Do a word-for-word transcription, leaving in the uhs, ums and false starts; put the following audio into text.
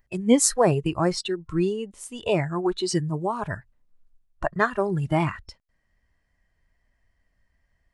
In this way, the oyster breathes the air which is in the water. But not only that.